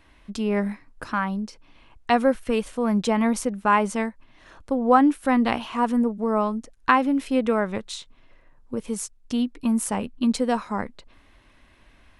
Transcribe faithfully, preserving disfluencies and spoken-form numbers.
Dear, kind, ever faithful and generous advisor, the one friend I have in the world, Ivan Feodorovitch, with his deep insight into the heart,